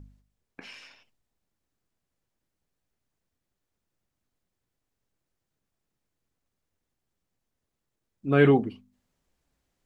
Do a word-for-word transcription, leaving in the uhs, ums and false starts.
نيروبي.